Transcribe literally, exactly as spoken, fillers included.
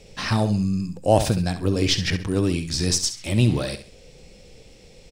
how often that relationship really exists anyway.